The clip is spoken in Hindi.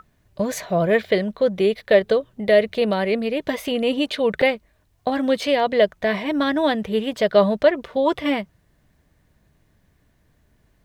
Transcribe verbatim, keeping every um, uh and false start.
उस हॉरर फिल्म को देखकर तो डर के मारे मेरे पसीने ही छूट गए और मुझे अब लगता है मानो अंधेरी जगहों पर भूत हैं।